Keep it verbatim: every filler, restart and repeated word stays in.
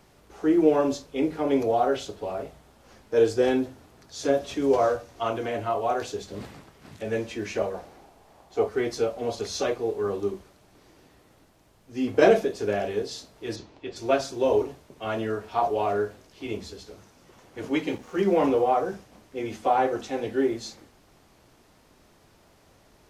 pre-warms incoming water supply that is then sent to our on-demand hot water system and then to your shower. So it creates a, almost a cycle or a loop. The benefit to that is, is it's less load on your hot water heating system. If we can pre-warm the water, maybe five or ten degrees,